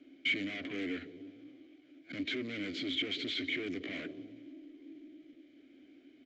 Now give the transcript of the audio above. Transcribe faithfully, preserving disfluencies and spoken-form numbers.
Machine operator. And two minutes is just to secure the part.